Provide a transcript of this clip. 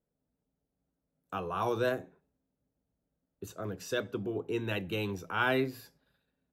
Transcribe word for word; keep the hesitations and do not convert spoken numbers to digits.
allow that. It's unacceptable in that gang's eyes.